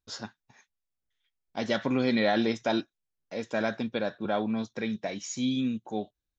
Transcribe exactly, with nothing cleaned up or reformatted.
O sea, allá por lo general está, está la temperatura a unos treinta y cinco,